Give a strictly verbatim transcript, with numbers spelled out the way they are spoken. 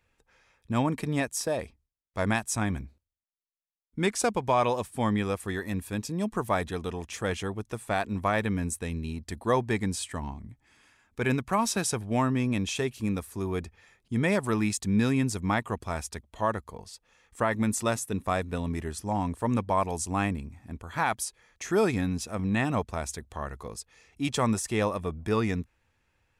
No One Can Yet Say by Matt Simon. Mix up a bottle of formula for your infant and you'll provide your little treasure with the fat and vitamins they need to grow big and strong. But in the process of warming and shaking the fluid, you may have released millions of microplastic particles, fragments less than five millimeters long, from the bottle's lining, and perhaps trillions of nanoplastic particles, each on the scale of a billion.